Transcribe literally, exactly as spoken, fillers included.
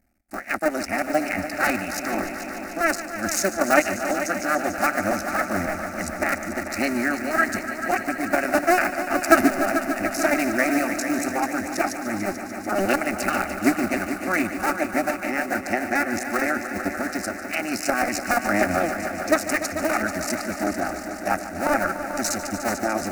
For effortless handling and tidy storage. Plus, your super light and ultra durable pocket hose carburetor is backed with a ten year warranty. What could be better than that? I'll tell you what, an exciting radio exclusive offer just for you. For a limited time, you can get a free pocket pivot and or ten pattern sprayer with the purchase of any size copperhead hose. Just text water to sixty-four thousand. That's water to sixty-four thousand.